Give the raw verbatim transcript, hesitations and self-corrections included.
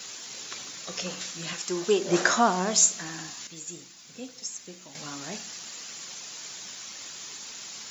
Okay, we have to wait. The cars are busy. Okay, just wait for a while, right?